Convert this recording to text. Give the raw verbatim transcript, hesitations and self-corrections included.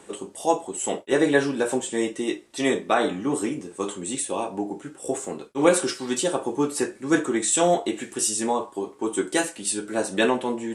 votre propre son. Et avec l'ajout de la fonctionnalité Tuned by Lou Reed, votre musique sera beaucoup plus profonde. Donc voilà ce que je pouvais dire à propos de cette nouvelle collection, et plus précisément à propos de ce casque qui se place bien entendu